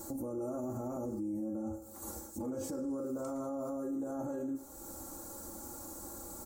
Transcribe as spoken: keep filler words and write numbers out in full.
فلا هادي له ونشهد أن لا إله إلا